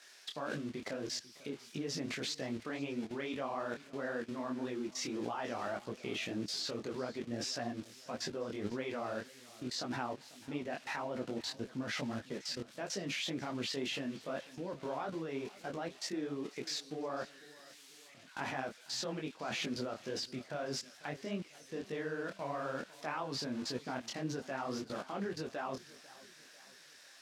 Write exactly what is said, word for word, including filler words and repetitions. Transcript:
Spartan because it is interesting bringing radar where normally we'd see LiDAR applications. So the ruggedness and flexibility of radar, you somehow made that palatable to the commercial market. So that's an interesting conversation. But more broadly, I'd like to explore, I have so many questions about this because I think that there are thousands, if not tens of thousands or hundreds of thousands